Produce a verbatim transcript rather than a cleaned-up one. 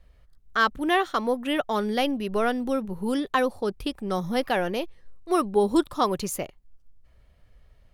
আপোনাৰ সামগ্ৰীৰ অনলাইন বিৱৰণবোৰ ভুল আৰু সঠিক নহয় কাৰণে মোৰ বহুত খং উঠিছে।